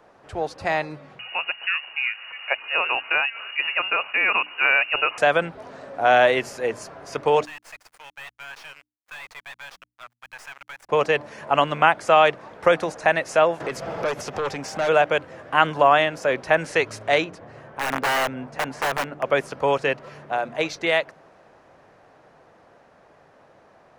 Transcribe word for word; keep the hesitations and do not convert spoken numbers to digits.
Towards ten. Seven. Uh, it's it's supported. sixty-four bit version, thirty-two bit version of Windows seven are both supported. And on the Mac side, Pro Tools ten itself, it's both supporting Snow Leopard and Lion. So ten point six point eight and um, ten point seven are both supported. Um, H D X.